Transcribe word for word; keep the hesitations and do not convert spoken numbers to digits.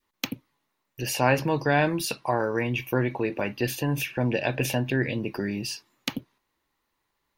The seismograms are arranged vertically by distance from the epicenter in degrees.